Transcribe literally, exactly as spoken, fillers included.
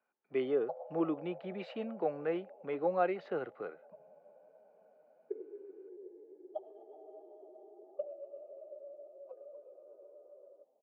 बेयो मुलुगनि गिबिसिन गंनै मैगंआरि सोहोरफोर।